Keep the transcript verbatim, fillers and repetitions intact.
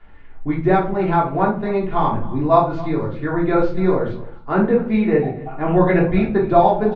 We definitely have one thing in common. We love the Steelers. Here we go, Steelers. Undefeated, and we're going to beat the Dolphins.